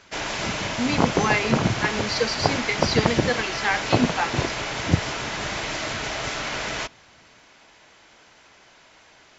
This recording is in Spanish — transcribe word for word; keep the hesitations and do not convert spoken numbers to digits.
Midway anunció sus intenciones de realizar Impact!